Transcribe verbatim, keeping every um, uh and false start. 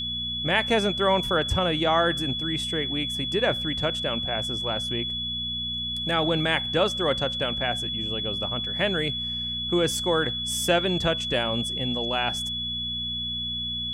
Mac hasn't thrown for a ton of yards in three straight weeks. He did have three touchdown passes last week. Now, when Mac does throw a touchdown pass, it usually goes to Hunter Henry, who has scored seven touchdowns in the last